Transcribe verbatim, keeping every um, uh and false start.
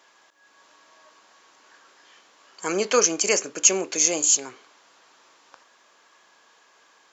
а мне тоже интересно почему ты женщина